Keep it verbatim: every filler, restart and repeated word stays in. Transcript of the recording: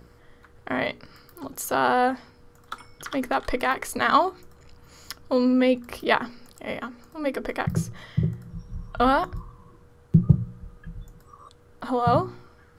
Alright, let's uh let's make that pickaxe now. We'll make yeah, yeah, yeah. We'll make a pickaxe. Uh Hello?